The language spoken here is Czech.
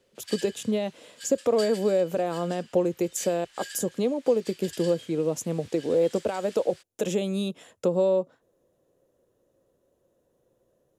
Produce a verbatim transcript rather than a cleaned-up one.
skutečně se projevuje v reálné politice a co k němu politiky v tuhle chvíli vlastně motivuje. Je to právě to odtržení toho